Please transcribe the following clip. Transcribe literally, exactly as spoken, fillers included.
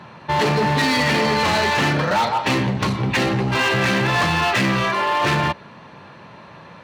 Rock.